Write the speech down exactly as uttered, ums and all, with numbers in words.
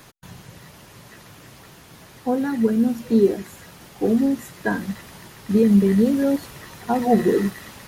Hola, buenos días. ¿Cómo están? Bienvenidos a Google.